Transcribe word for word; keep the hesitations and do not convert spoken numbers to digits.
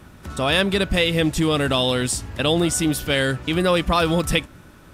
So I am going to pay him two hundred dollars. It only seems fair, even though he probably won't take